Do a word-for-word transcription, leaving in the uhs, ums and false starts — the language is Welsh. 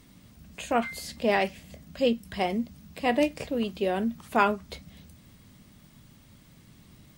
Trotsciaeth, peipen, cerrig llwydion, ffawt.